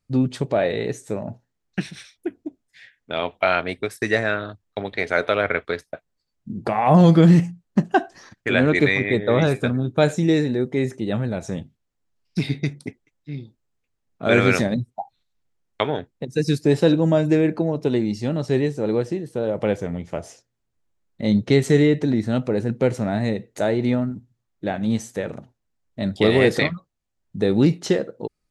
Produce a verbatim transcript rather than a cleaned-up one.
ducho para esto. No, para mí que usted ya como que sabe todas las respuestas, ¿Cómo? güey? que las Primero que porque tiene todas están vistas. muy fáciles y luego que es que ya me las sé. A ver, Bueno, bueno, socio, ¿cómo? esta, si usted es algo más de ver como televisión o series o algo así, esta va a parecer muy fácil. ¿En qué serie de televisión aparece el personaje de Tyrion Lannister? ¿En ¿Quién Juego de es ese? Tronos, The Witcher o